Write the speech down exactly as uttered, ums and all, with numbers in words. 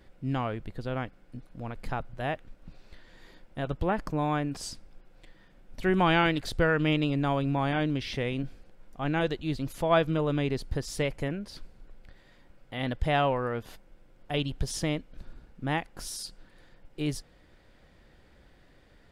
no, because I don't want to cut that. Now the black lines, through my own experimenting and knowing my own machine, I know that using five millimeters per second and a power of eighty percent max is